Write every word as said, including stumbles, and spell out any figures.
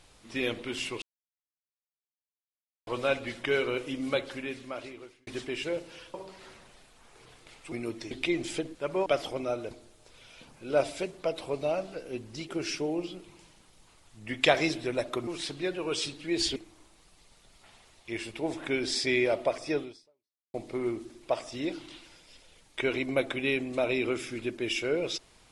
Un peu sur Ronald du cœur immaculé de Marie, refuge des pécheurs. Communauté, qui est une fête d'abord patronale. La fête patronale dit quelque chose du charisme de la communauté. C'est bien de resituer ce. Et je trouve que c'est à partir de ça qu'on peut partir. Cœur immaculé de Marie, refuge des pécheurs.